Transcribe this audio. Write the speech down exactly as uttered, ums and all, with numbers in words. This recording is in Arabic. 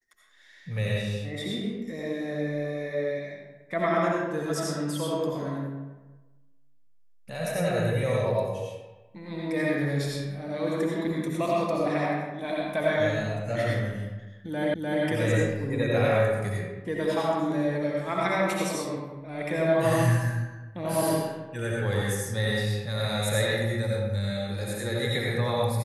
ماشي. ماشي. آه كم عدد مثلا سور القرآن؟ لا سهلة دي، مية وأربعتاشر. مم، جامد يا باشا. انا قلت ممكن تتلخبط ولا حاجة، لا تمام. لا سهلة دي. لا لا، كده زي ماشي الفل. كده تعادل كده. كده الحمد لله بقى، اهم حاجة انا مش خسران. آه كده مرة. انا مرة. كده كويس. ماشي، أنا سعيد جدا بالأسئلة دي، كانت طبعا